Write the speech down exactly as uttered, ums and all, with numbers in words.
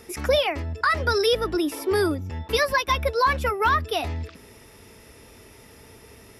It's clear, unbelievably smooth. Feels like I could launch a rocket.